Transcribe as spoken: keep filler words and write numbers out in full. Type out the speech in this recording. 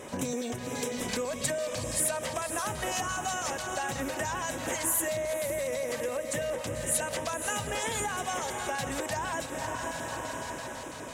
रोजो सपना में आवता रात से, रोजो सपना में आवता रात